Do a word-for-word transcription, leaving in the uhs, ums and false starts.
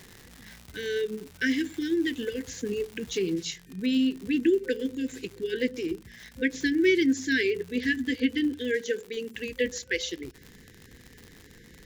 Um, I have found that lots need to change. We we do talk of equality, but somewhere inside we have the hidden urge of being treated specially.